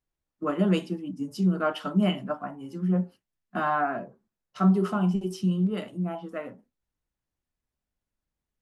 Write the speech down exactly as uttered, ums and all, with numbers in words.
我认为就是已经进入到成年人的环节，就是呃，他们就放一些轻音乐，应该是在